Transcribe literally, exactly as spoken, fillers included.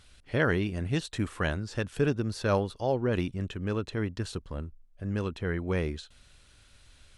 Harry and his two friends had fitted themselves already into military discipline and military ways.